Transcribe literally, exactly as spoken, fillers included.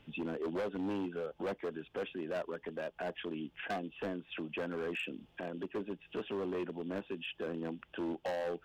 You know, it was a Misa record, especially that record that actually transcends through generation, and because it's just a relatable message to, you know, to all